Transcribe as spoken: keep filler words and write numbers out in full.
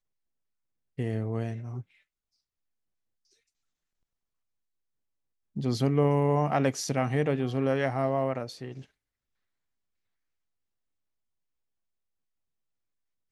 Qué bueno. Yo solo al extranjero, yo solo he viajado a Brasil.